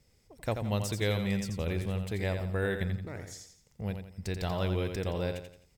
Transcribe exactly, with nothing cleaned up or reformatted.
a couple months ago, me and some buddies went up to Gatlinburg and nice. went did Dollywood, did all that